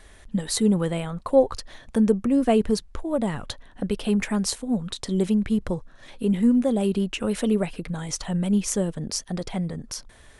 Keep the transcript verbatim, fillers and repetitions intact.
No sooner were they uncorked than the blue vapours poured out and became transformed to living people, in whom the lady joyfully recognised her many servants and attendants.